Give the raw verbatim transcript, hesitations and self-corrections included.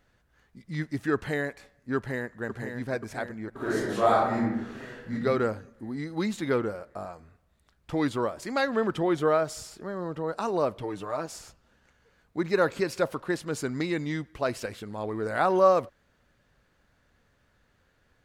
You, if you're a parent, you're a parent, grandparent, you've had this happen to you at Christmas, right? You, you go to, we, we used to go to um, Toys R Us. Anybody remember Toys R Us? You remember Toys? I love Toys R Us. We'd get our kids stuff for Christmas and me a new PlayStation while we were there. I loved